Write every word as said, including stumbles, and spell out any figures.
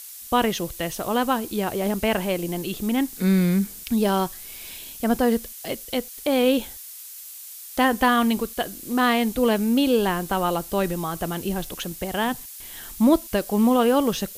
parisuhteessa oleva ja, ja ihan perheellinen ihminen. Mm. Ja, ja mä toisin, että et, et, ei, tää, tää on niinku, tää, mä en tule millään tavalla toimimaan tämän ihastuksen perään. Mutta kun mulla oli ollut se